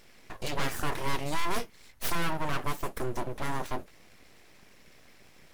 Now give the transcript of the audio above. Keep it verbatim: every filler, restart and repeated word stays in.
y bajo relieve son algunas veces contempladas